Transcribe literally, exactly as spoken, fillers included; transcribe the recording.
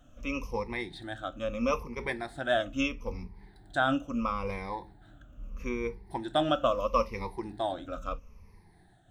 ติ้งโค้ดมาอีกใช่ไหมครับเนี่ยในเมื่อคุณก็เป็นนักแสดงที่ผมจ้างคุณมาแล้วคือผมจะต้องมาต่อล้อต่อเถียงกับคุณต่ออีกแล้วครับ